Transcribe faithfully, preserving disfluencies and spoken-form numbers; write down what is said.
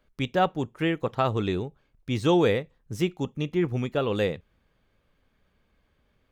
পিতা-পুত্ৰীৰ কথা হলেও পিজৌৱে যি কূটনীতিৰ ভূমিকা ললে